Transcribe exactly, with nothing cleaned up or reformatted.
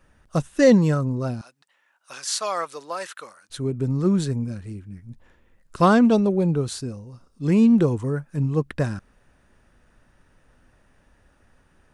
A thin young lad, a hussar of the lifeguards who had been losing that evening, climbed on the window-sill, leaned over, and looked out.